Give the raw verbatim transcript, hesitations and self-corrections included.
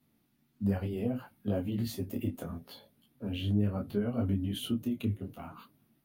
Derrière, la ville s'était éteinte, un générateur avait dû sauter quelque part.